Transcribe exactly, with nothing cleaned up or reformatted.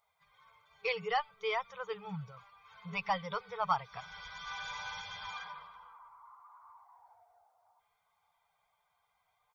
El Gran Teatro del Mundo, de Calderón de la Barca.